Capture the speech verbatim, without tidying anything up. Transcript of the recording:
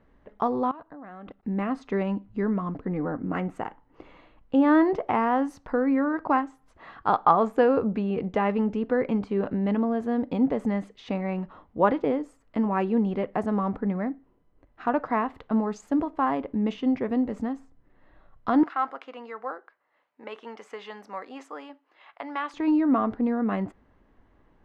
a lot around mastering your mompreneur mindset. And as per your requests, I'll also be diving deeper into minimalism in business, sharing what it is and why you need it as a mompreneur, how to craft a more simplified, mission-driven business, uncomplicating your work, making decisions more easily, and mastering your mompreneur mindset.